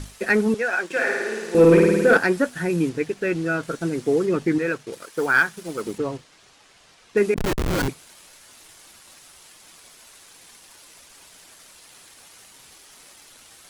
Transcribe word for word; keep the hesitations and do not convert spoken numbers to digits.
Anh không nhớ anh vừa mới tức là anh rất hay nhìn thấy cái tên uh, Sợ Săn Thành Phố, nhưng mà phim đấy là của châu Á chứ không phải của châu Âu. Tên đấy là